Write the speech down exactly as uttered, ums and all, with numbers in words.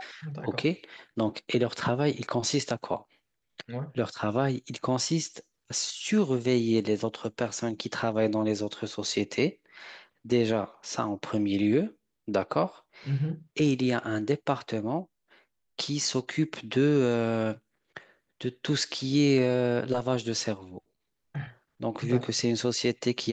D'accord. OK? Donc, et leur travail, il consiste à quoi? Ouais. Leur travail, il consiste à surveiller les autres personnes qui travaillent dans les autres sociétés. Déjà, ça en premier lieu, d'accord? Mhm. Et il y a un département qui s'occupe de, euh, de tout ce qui est euh, lavage de cerveau. Donc, vu que D'accord. c'est une société qui